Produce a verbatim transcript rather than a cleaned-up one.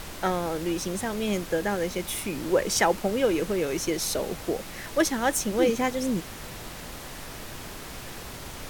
呃旅行上面得到的一些趣味，小朋友也会有一些收获。我想要请问一下，就是你